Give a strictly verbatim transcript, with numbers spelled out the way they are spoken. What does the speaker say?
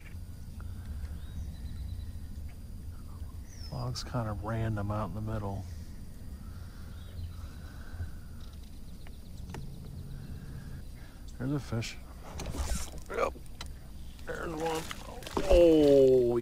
Looks kind of random out in the middle. There's a fish. Yep. There's one. Oh.